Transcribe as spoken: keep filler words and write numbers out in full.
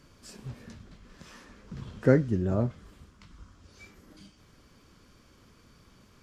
Как дела?